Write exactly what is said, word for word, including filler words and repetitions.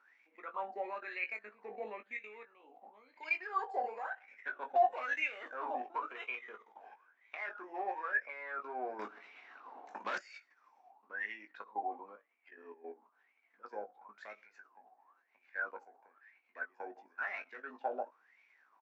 पूरा मन जाएगा अगर लड़का देखो कभी लड़की दूर नहीं कोई भी हो चलेगा वो बोल दियो है तो वो है तो बस मैं ही सबको बोलूँगा कि बस आप हम साथ दे सकते हैं ख्याल रख सकते हैं बाकी सारी चीज़ें हाँ जब इंशाल्लाह